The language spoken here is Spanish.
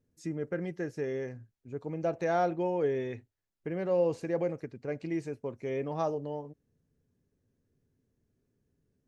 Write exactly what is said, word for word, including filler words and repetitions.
Si me permites eh, recomendarte algo, eh, primero sería bueno que te tranquilices porque enojado no,